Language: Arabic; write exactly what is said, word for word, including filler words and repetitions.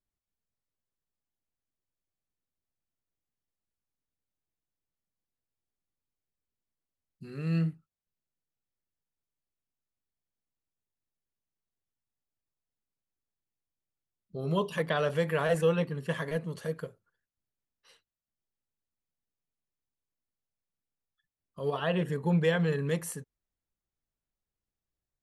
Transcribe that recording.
امم ومضحك على فكرة، عايز اقول لك ان في حاجات مضحكة. هو عارف يكون بيعمل الميكس.